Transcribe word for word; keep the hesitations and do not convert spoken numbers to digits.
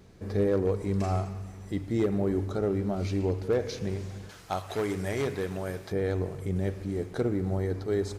Telo ima i pije moju krv, ima život večni, a koji ne jede moje telo i ne pije krvi moje, to jest